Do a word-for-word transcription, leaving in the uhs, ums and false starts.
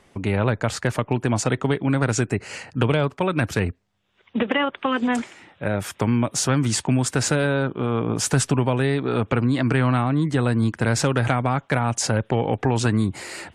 lékařské fakulty Masarykovy univerzity. Dobré odpoledne přeji. Dobré odpoledne. V tom svém výzkumu jste, se, jste studovali první embryonální dělení, které se odehrává krátce po oplození.